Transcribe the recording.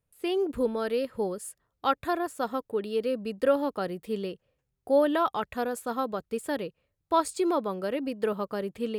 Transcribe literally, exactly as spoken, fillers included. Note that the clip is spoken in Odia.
ସିଂଭୂମରେ ହୋସ୍ ଅଠରଶହ କୋଡ଼ିଏରେ ବିଦ୍ରୋହ କରିଥିଲେ, କୋଲ ଅଠରଶହ ବତିଶରେ ପଶ୍ଚିମବଙ୍ଗରେ ବିଦ୍ରୋହ କରିଥିଲେ ।